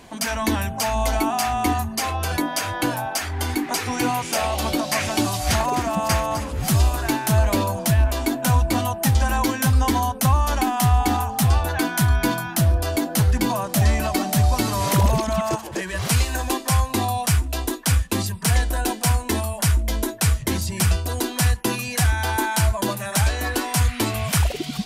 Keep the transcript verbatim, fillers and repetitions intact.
Rompieron el cora, estudiosa, puesta pa' ser doctora, pero le gustan los títeres huirleando motora. Yo estoy pa' ti las veinticuatro horas. Baby, a ti no me pongo y siempre te lo pongo. Y si tú me tiras, vamos a nadar en el hondo.